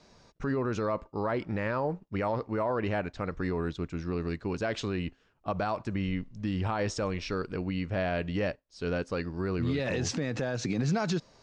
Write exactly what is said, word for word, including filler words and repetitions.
Pre-orders are up right now. We all we already had a ton of pre-orders, which was really, really cool. It's actually about to be the highest selling shirt that we've had yet. So that's like really, really yeah, cool. It's fantastic. And it's not just